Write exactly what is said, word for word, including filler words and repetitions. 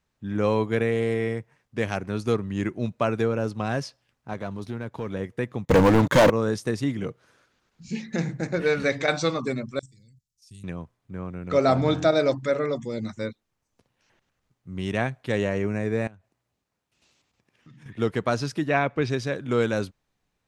logre dejarnos dormir un par de horas más, hagámosle una colecta y comprémosle un carro de este siglo. Sí, el descanso no tiene precio, ¿eh? Sí, no, no, no, no, Con la para multa nada. de los perros lo pueden hacer. Mira que ahí hay una idea. Lo que pasa es que ya, pues, esa, lo de las